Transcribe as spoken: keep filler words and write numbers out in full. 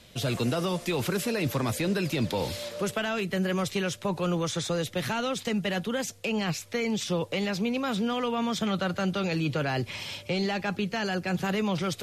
El Condado te ofrece la información del tiempo. Pues para hoy tendremos cielos poco nubosos o despejados, temperaturas en ascenso. En las mínimas no lo vamos a notar tanto en el litoral. En la capital alcanzaremos los